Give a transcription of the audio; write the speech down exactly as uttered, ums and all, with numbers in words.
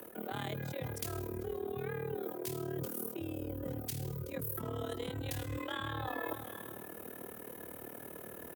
bite your tongue, the world would feel it. Your foot in your mouth.